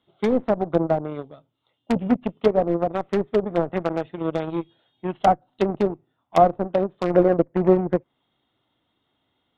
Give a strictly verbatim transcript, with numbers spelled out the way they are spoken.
face है वो गंदा नहीं होगा, कुछ भी चिपकेगा नहीं, वरना फेस पे भी गांठें बनना शुरू हो जाएंगी, यू स्टार्ट स्टिंकिंग और समटाइम्स फंगल या बैक्टीरियल इन्फेक्शन